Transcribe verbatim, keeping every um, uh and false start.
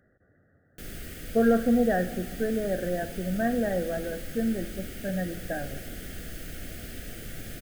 Por lo general se suele reafirmar la evaluación del texto analizado.